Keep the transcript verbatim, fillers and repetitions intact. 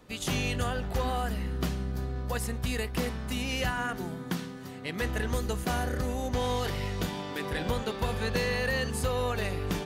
Vicino al cuore puoi sentire che ti amo, e mentre il mondo fa rumore, mentre il mondo può vedere il sole,